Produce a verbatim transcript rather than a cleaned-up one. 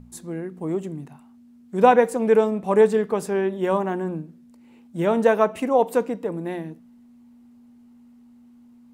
모습을 보여줍니다. 유다 백성들은 버려질 것을 예언하는 예언자가 필요 없었기 때문에